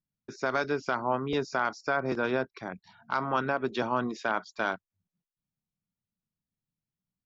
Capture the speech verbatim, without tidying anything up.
به سبد سهامی سبزتر هدایت کرد، اما نه به جهانی سبزتر.